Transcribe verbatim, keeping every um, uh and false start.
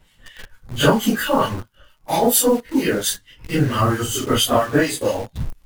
Donkey Kong also appears in Mario Superstar Baseball.